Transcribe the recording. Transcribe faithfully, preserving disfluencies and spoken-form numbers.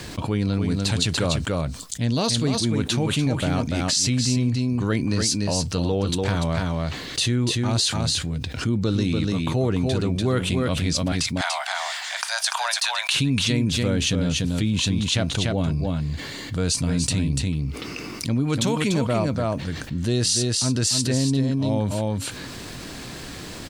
Whelan with, with Touch, of, Touch God. of God. And last and week last we, were, we talking were talking about the exceeding, exceeding greatness, greatness of the Lord's, the Lord's power, power to, to usward, usward who believe, who believe according, according to the working, to the working of His of mighty power. power. That's according to the King James, King James version, version of Ephesians, Ephesians chapter, chapter one, one, verse nineteen. And we were and talking, we were talking about, about the, this, this understanding, understanding of... of